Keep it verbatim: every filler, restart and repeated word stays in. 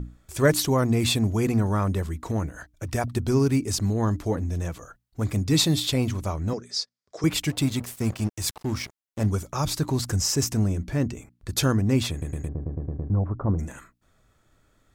Threats to our nation waiting around every corner. Adaptability is more important than ever. When conditions change without notice, quick strategic thinking is crucial. And with obstacles consistently impending, determination in overcoming them.